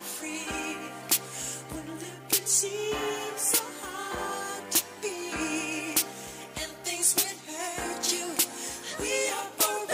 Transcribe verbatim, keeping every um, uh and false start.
free. When look it seems so hard to be, and things will hurt you. We are born